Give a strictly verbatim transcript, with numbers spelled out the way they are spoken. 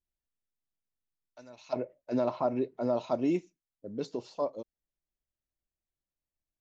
انا الحر انا الحر انا الحريف لبسته في ص...